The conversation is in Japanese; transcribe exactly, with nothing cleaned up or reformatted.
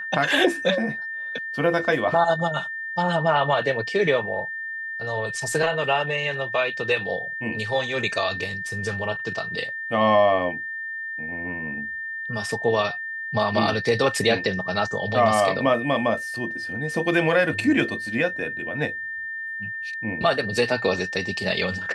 高いですね。それは高いわ。まあまあ、まあまあまあ、でも給料も、あの、さすがのラーメン屋のバイトでも、うん。日本よりかは全全然もらってたんで、ああ、うん、まあそこは、まあまああるうん、程度は釣り合ってうん。るのかなとは思いますああ、けど、まあまあまあ、そうですよね。そこでもらえる給うん料と釣り合ってやればね。うん、うん。まあでも贅沢は絶対できないような